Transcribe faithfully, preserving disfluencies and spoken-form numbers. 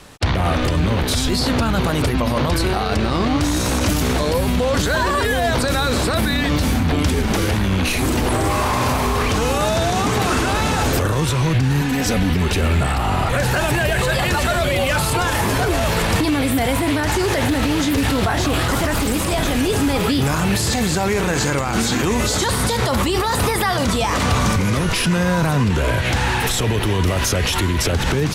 Táto noc. Vy ste pána pani tri pohornovci? Áno. O Bože, nie, chce nás zabiť. Bude pre nich rozhodne nezabudnutelná. Prestaň mňa, jak sa niečo robím, jasné? Nemali sme rezerváciu, tak sme využili tú vašu. A teraz si myslia, že my sme vy. Nám ste vzali rezerváciu? Čo ste to vy vlastne za ľudia? Nočné rande. V sobotu o dvadsať štyridsaťpäť